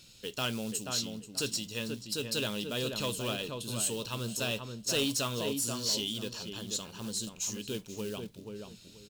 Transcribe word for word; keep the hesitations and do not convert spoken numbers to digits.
北大联盟主席这几天这这两个礼拜又跳出来，就是说他们在这一张劳资协议的谈判上，他们是绝对不会让步。